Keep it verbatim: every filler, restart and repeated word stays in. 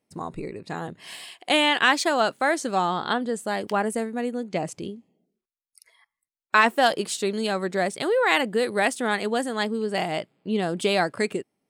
small period of time. And I show up. First of all, I'm just like, why does everybody look dusty? I felt extremely overdressed. And we were at a good restaurant. It wasn't like we was at, you know, J R Cricket